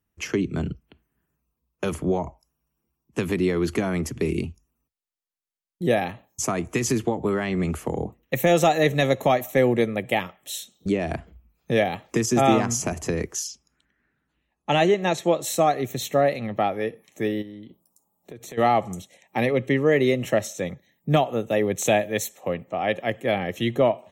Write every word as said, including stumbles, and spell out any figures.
treatment of what the video was going to be. Yeah. It's like, this is what we're aiming for. It feels like they've never quite filled in the gaps. Yeah. Yeah. This is um, the aesthetics. And I think that's what's slightly frustrating about the, the the two albums. And it would be really interesting, not that they would say at this point, but I, I don't know, if you got